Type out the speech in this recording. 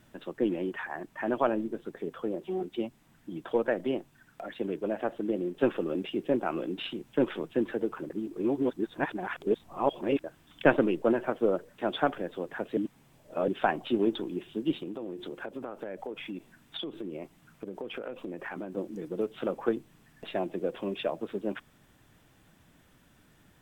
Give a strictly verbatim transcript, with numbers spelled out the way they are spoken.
说更愿意谈。谈的话呢，一个是可以拖延时间，以拖代变。而且美国呢，它是面临政府轮替、政党轮替，政府政策都可能因为因为存在很熬黄的。但是美国呢，它是像川普来说，它是呃以反击为主，以实际行动为主。他知道在过去数十年或者过去二十年谈判中，美国都吃了亏。像这个从小布什政府